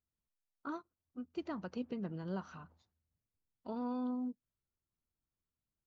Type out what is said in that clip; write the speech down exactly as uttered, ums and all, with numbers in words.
อ๋อที่ต่างประเทศเป็นแบบนั้นเหรอคะอ๋อ